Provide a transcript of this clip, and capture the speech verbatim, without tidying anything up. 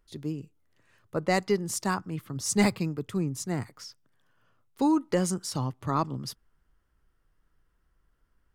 to be. But that didn't stop me from snacking between snacks. Food doesn't solve problems,